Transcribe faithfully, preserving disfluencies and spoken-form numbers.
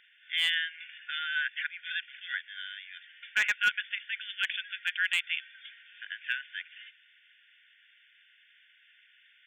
And uh, have you voted before in the U S? I have not missed a single election since I turned eighteen. Fantastic.